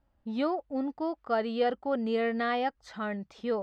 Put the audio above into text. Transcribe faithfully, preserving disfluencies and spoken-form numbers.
यो उनको करियरको निर्णायक क्षण थियो।